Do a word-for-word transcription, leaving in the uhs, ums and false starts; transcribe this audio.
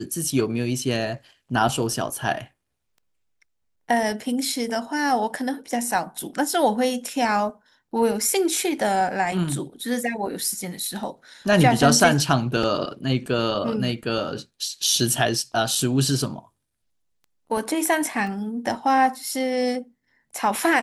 自己有没有一些拿手小菜？呃，平时的话，我可能会比较少煮，但是我会挑我有兴趣的来嗯，煮，就是在我有时间的时候，那你比较就好像这，擅长的那个那嗯，个食食材是呃食物是什么？我最擅长的话就是炒饭。